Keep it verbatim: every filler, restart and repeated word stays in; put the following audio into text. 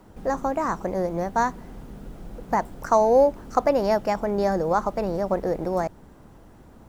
แล้วเขาด่าคนอื่นด้วยปะแบบเขาเขาเป็นอย่างนี้กับแกคนเดียวหรือว่าเขาเป็นอย่างนี้กับคนอื่นด้วย